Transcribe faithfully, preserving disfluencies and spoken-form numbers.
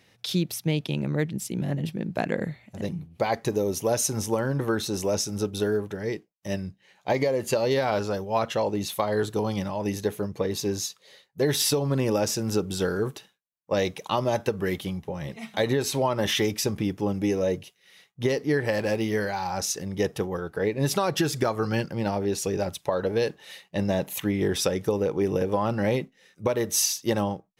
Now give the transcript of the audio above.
keeps making emergency management better. I and, think back to those lessons learned versus lessons observed, right? And I got to tell you, as I watch all these fires going in all these different places, there's so many lessons observed. Like, I'm at the breaking point. I just want to shake some people and be like, get your head out of your ass and get to work, right? And it's not just government. I mean, obviously that's part of it, and that three-year cycle that we live on, right? But it's, you know,